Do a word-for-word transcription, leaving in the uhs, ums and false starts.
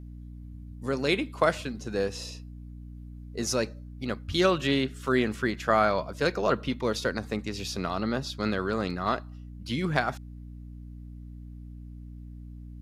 related question to this is like, you know, P L G, free and free trial. I feel like a lot of people are starting to think these are synonymous when they're really not. Do you have